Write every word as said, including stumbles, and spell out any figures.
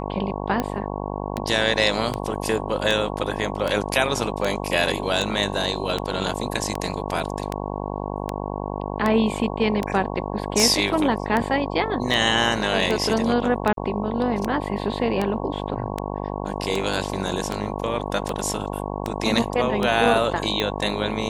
¿Qué le pasa? Ya veremos, porque eh, por ejemplo, el carro se lo pueden quedar, igual me da igual, pero en la finca sí tengo parte. Ahí sí tiene parte, pues quédese Sí, con la porque... casa y ya. No, no, ahí sí Nosotros tengo nos parte. repartimos lo demás, eso sería lo justo. Ok, pues al final eso no importa, por eso tú tienes Como tu que no abogado importa. y yo tengo el mío